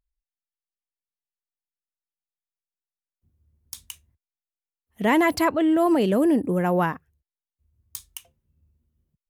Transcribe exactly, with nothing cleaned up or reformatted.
Rana ta ɓullo mai launin ɗorawa.